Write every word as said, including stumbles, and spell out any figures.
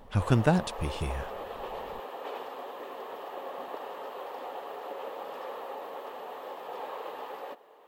How can that be here?